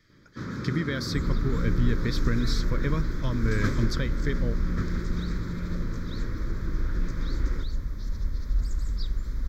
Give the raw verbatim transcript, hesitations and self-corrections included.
Kan vi være sikre på, at vi er best friends forever om, øh, om tre til fem år?